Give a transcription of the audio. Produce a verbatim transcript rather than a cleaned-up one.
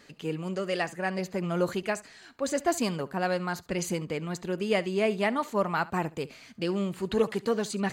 que el mundo de las grandes tecnológicas pues está siendo cada vez más presente en nuestro día a día y ya no forma parte de un futuro que todos imaginamos